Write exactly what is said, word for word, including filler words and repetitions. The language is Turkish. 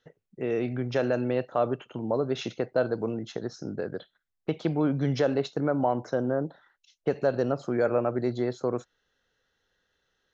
e, güncellenmeye tabi tutulmalı ve şirketler de bunun içerisindedir. Peki bu güncelleştirme mantığının şirketlerde nasıl uyarlanabileceği sorusu